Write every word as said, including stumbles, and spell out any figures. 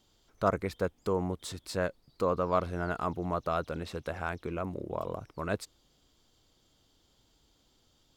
tarkistettua, mutta sitten se tuota varsinainen ampumataito, niin se tehdään kyllä muualla. Et monet